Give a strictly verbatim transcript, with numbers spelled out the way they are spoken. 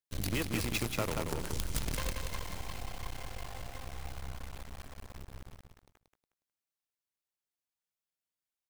Две тысячи чаров.